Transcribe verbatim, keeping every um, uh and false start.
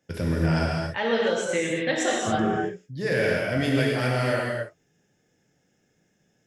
with them or not. I love those too. They're so fun. Yeah, I mean, like on our